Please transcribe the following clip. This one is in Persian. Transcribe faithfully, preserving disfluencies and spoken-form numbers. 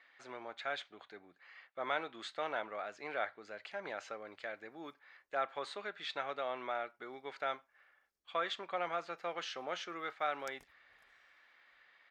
عزم ما چشم دوخته بود و من و دوستانم را از این رهگذر کمی عصبانی کرده بود، در پاسخ پیشنهاد آن مرد به او گفتم: خواهش میکنم حضرت آقا شما شروع بفرمایید.